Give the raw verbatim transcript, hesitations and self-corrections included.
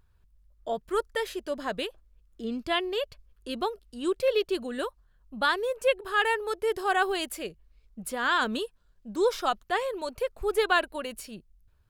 অপ্রত্যাশিতভাবে ইন্টারনেট এবং ইউটিলিটিগুলো বাণিজ্যিক ভাড়ার মধ্যে ধরা হয়েছে যা আমি দু সপ্তাহের মধ্যে খুঁজে বার করেছি।